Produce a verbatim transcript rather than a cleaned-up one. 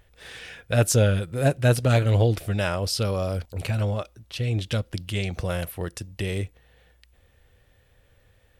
that's uh that that's back on hold for now. So uh, I kind of changed up the game plan for today.